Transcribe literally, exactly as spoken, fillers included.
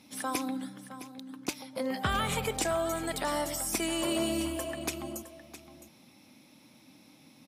phone, and I had control in the driver's seat.